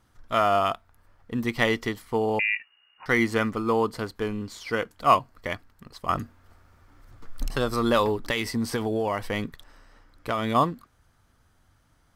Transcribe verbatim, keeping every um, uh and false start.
uh, indicated for treason. The Lords has been stripped. Oh, okay, that's fine. So there's a little Dacian civil war, I think, going on.